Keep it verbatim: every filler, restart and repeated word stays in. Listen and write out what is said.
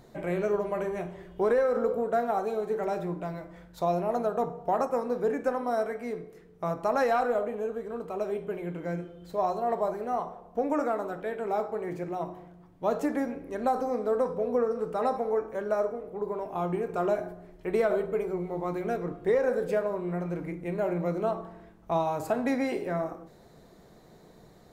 Trailer விட மாட்டேங்க, ஒரே ஒரு லுக் விட்டாங்க, அதை வச்சு கலாச்சி விட்டாங்க. ஸோ அதனால் அந்த விட படத்தை வந்து வெறித்தனமாக இறக்கி தலை யார் அப்படின்னு நிரூபிக்கணும்னு தலை வெயிட் பண்ணிக்கிட்டு இருக்காரு. ஸோ அதனால் பார்த்தீங்கன்னா பொங்கலுக்கான அந்த டேட்டை லாக் பண்ணி வச்சிடலாம், வச்சுட்டு எல்லாத்துக்கும் இந்த விட பொங்கல் இருந்து தலை பொங்கல் எல்லாருக்கும் கொடுக்கணும் அப்படின்னு தலை ரெடியாக வெயிட் பண்ணி கொடுக்கும்போது பார்த்தீங்கன்னா இப்போ பேரதிர்ச்சியான ஒன்று நடந்திருக்கு. என்ன அப்படின்னு பார்த்தீங்கன்னா சன் டிவி